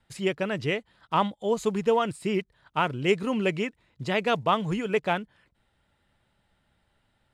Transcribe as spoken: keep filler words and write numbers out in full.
ᱠᱩᱥᱤ ᱟᱠᱟᱱᱟ ᱡᱮ ᱟᱢ ᱚᱥᱩᱵᱤᱫᱷᱟᱣᱟᱱ ᱥᱤᱴ ᱟᱨ ᱞᱮᱜᱽᱨᱩᱢ ᱞᱟᱹᱜᱤᱫ ᱡᱟᱭᱜᱟ ᱵᱟᱝ ᱦᱩᱭᱩᱜ ᱞᱮᱠᱟᱱ